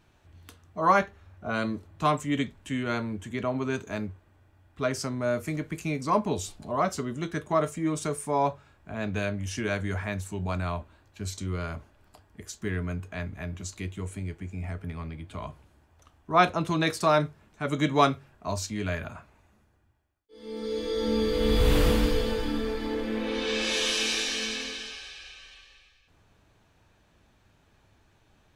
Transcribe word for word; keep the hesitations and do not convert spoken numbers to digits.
All right, um, time for you to to um, to get on with it and play some uh, finger picking examples. All right, so we've looked at quite a few so far, and um, you should have your hands full by now, just to uh, experiment and and just get your finger picking happening on the guitar. Right, until next time, have a good one. I'll see you later.